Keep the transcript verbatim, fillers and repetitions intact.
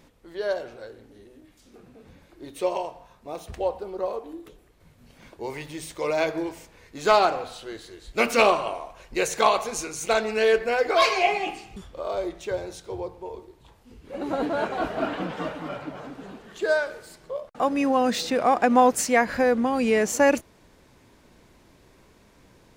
Wierzaj mi. I co masz potem robić? Uwidzisz z kolegów i zaraz słyszysz. No co, nie skoczysz z nami na jednego? Oj, ciężko odmówić. Ciężko. O miłości, o emocjach moje serce